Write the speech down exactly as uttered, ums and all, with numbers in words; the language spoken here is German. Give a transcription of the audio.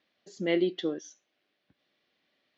Mellitus.